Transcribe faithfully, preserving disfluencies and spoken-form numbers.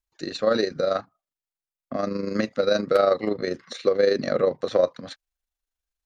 valida, on mitmed N B A klubid Sloveenia Euroopas vaatamas.